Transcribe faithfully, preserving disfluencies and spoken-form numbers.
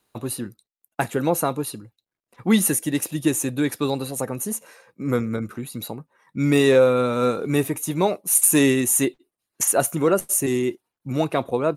Impossible. Actuellement, c'est impossible. Oui, c'est ce qu'il expliquait, c'est deux exposants deux cent cinquante-six, même même plus, il me semble. Mais heu, mais effectivement, c'est c'est c à ce niveau-là, c'est moins qu'improbable